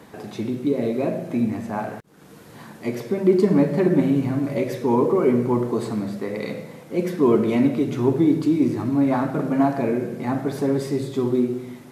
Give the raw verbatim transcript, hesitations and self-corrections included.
तो जीडीपी आएगा तीन हज़ार। एक्सपेंडिचर मेथड में ही हम एक्सपोर्ट और इंपोर्ट को समझते हैं। एक्सपोर्ट यानी कि जो भी चीज़ हम यहाँ पर बनाकर यहाँ पर सर्विसेज जो भी